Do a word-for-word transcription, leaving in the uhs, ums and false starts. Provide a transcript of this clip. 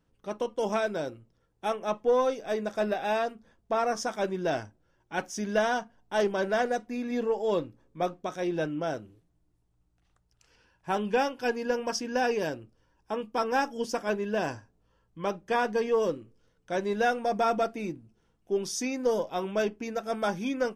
Katotohanan, ang apoy ay nakalaan para sa kanila at sila ay mananatili roon magpakailanman. Hanggang kanilang masilayan ang pangako sa kanila, magkagayon kanilang mababatid kung sino ang may pinakamahinang